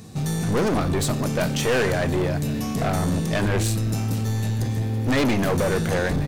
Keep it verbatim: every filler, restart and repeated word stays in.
I really want to do something with that cherry idea, um, and there's maybe no better pairing.